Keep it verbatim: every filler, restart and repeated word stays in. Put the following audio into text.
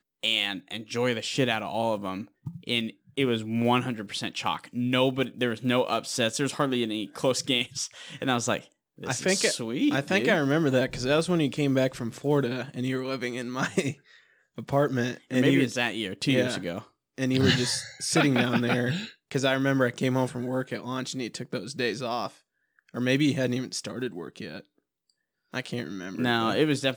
and enjoy the shit out of all of them. And it was one hundred percent chalk. Nobody, there was no upsets. There was hardly any close games. And I was like, this I think is sweet. I, I think I remember that because that was when you came back from Florida and you were living in my apartment. And maybe it's that year, two yeah, years ago. And you were just sitting down there because I remember I came home from work at lunch and you took those days off. Or maybe you hadn't even started work yet. I can't remember. No, but it was definitely